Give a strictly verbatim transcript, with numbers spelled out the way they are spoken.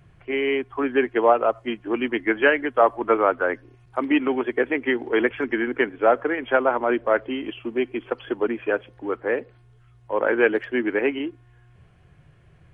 कि थोड़ी देर के बाद आपकी झोली में गिर जाएंगे तो आपको नजर आ जाएंगे। हम भी इन लोगों से कहते हैं कि इलेक्शन के दिन का इंतजार करें। इंशाल्लाह हमारी पार्टी इस सूबे की सबसे बड़ी सियासी कुव्वत है और आइंदा इलेक्शन में भी रहेगी।